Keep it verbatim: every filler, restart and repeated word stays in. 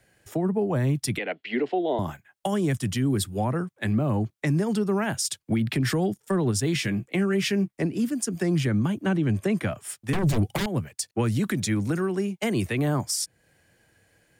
affordable way to get a beautiful lawn. All you have to do is water and mow, and they'll do the rest. Weed control, fertilization, aeration, and even some things you might not even think of. They'll do all of it, while you can do literally anything else.